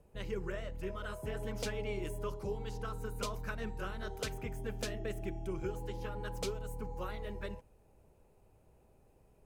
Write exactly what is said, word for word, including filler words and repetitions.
Er hier rappt immer, dass er Slim Shady ist. Doch komisch, dass es auf keinem deiner Drecksgigs ne Fanbase gibt. Du hörst dich an, als würdest du weinen, wenn